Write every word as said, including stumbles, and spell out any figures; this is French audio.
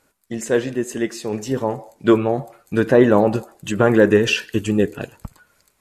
Il s'agit des sélections d'Iran, d'Oman, de Thaïlande, du Bangladesh et du Népal.